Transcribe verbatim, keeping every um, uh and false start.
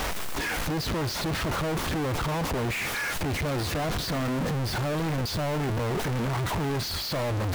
This was difficult to accomplish because dapsone is highly insoluble in aqueous solvents.